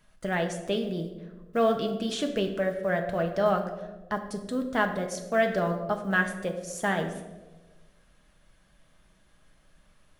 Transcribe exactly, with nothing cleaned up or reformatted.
thrice daily, rolled in tissue paper for a toy dog, up to two tablets for a dog of Mastiff size.